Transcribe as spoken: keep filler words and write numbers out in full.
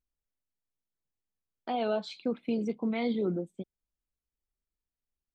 É, eu acho que o físico me ajuda, assim.